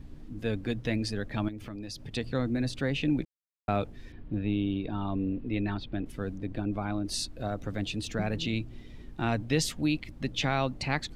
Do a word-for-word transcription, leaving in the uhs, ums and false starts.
the good things that are coming from this particular administration. We talked about the, um, the announcement for the gun violence uh, prevention strategy. Uh, this week, the child tax